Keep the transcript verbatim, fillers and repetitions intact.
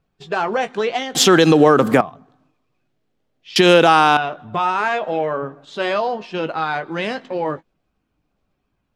It's directly answered in the Word of God. Should I buy or sell? Should I rent or